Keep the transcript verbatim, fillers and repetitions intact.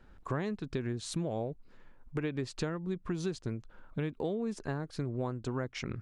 Granted, it is small, but it is terribly persistent and it always acts in one direction.